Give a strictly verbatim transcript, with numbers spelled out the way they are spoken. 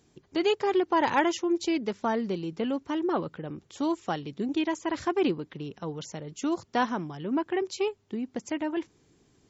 د دې کار لپاره اړه شوم چې د فال د لیدلو پلمه وکړم، څو فال لیدونکي را سره خبرې وکړي او ورسره جوخت دا هم معلومه کړم چې دوی په څه ډول